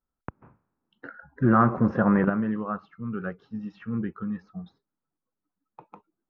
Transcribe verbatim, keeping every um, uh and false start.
L'un concernait l'amélioration de l'acquisition des connaissances.